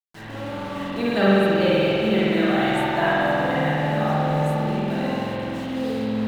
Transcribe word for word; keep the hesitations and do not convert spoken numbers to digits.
Even though he did, he didn't realize that would have happened, obviously, but